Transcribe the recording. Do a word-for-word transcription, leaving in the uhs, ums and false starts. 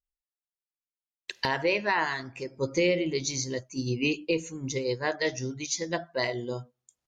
Aveva anche poteri legislativi e fungeva da giudice d'appello.